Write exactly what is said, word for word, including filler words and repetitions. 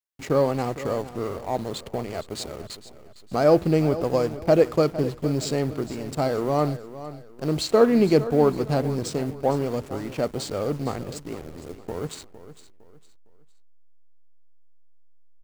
intro and outro for almost twenty episodes. My opening with the Lloyd Pettit clip has been the same for the entire run, and I'm starting to get bored with having the same formula for each episode, minus the ending, of course.